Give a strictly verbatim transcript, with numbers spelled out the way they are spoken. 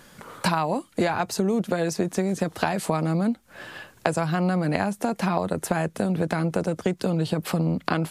Tao, ja, absolut, weil das Witzige ist, ich habe drei Vornamen. Also Hanna mein erster, Tao der zweite und Vedanta der dritte. Und ich habe von Anfang